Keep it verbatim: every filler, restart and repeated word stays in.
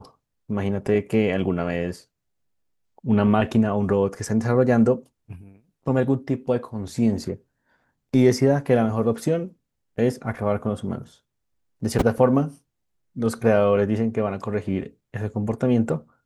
Imagínate que alguna vez una máquina o un robot que estén desarrollando Ujú. tome algún tipo de conciencia y decida que la mejor opción es acabar con los humanos. De cierta forma, los creadores dicen que van a corregir ese comportamiento